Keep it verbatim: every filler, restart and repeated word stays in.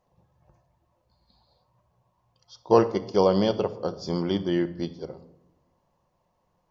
сколько километров от земли до юпитера